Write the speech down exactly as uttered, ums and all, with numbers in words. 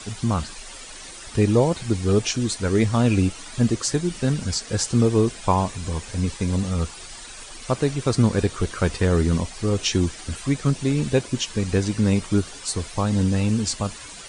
and mud. They laud the virtues very highly, and exhibit them as estimable far above anything on earth. But they give us no adequate criterion of virtue, and frequently that which they designate with so fine a name is but